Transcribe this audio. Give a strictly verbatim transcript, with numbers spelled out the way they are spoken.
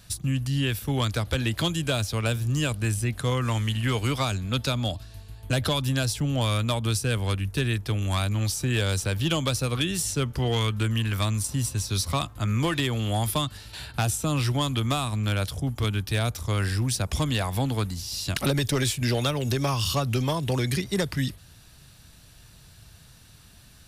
SNUDI F O interpelle les candidats sur l'avenir des écoles en milieu rural notamment. La coordination Nord-de-Sèvres du Téléthon a annoncé sa ville ambassadrice pour deux mille vingt-six et ce sera Mauléon. Enfin, à Saint-Jouin-de-Marne, la troupe de théâtre joue sa première vendredi. La météo à l'issue du journal, on démarrera demain dans le gris et la pluie.